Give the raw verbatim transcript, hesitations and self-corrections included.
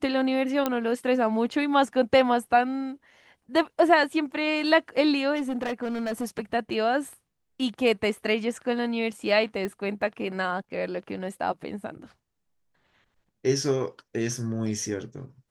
de la universidad uno lo estresa mucho y más con temas tan... de- o sea, siempre la- el lío es entrar con unas expectativas y que te estrelles con la universidad y te des cuenta que nada que ver lo que uno estaba pensando. Eso es muy cierto.